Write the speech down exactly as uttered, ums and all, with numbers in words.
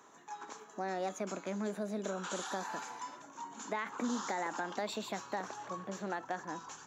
Bueno, ya sé porque es muy fácil romper caja. Das clic a la pantalla y ya está, rompes una caja.